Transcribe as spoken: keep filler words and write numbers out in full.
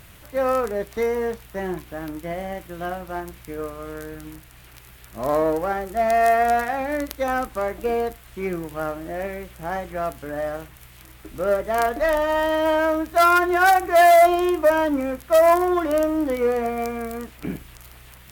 Through the distance I'm dead love, I'm sure. Oh, I never shall forget you on earth's hydro breath, but I'll dance on your grave when you're cold in the earth.